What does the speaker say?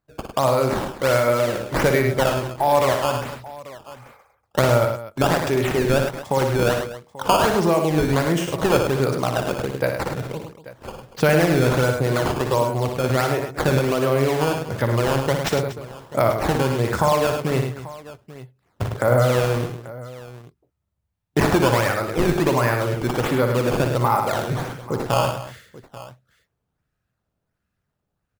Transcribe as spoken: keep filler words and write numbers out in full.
az uh, szerintem arra ad uh, lehetőséget, hogy uh, ha ez az album még nem is, a következő az már lehet, hogy tetszeni fog. Szóval én nem szeretném meg az albumot lezárni, szerintem nagyon jó volt, nekem nagyon tetszett, uh, fogod még hallgatni, uh, és tudom ajánlani, én tudom ajánlani őt a szívemből, de szerintem áldálni, hogyha